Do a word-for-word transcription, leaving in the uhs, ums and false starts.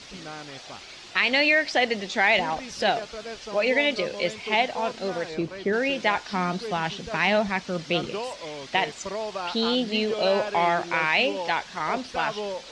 I know you're excited to try it out, so what you're going to do is head on over to puri.com slash biohackerbabes. That's P U O R I dot com slash